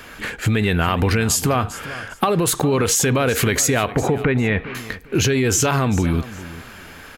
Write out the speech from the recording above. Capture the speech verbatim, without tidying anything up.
v mene náboženstva, alebo skôr sebareflexia a pochopenie, že je zahanbujú